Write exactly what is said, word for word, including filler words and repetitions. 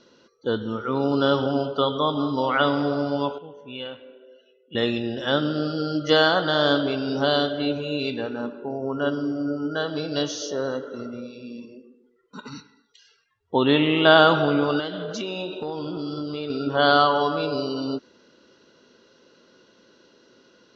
تدعونه تضرعا وخفية لئن أنجانا من هذه لنكونن من الشاكرين قل الله ينجيكم منها ومن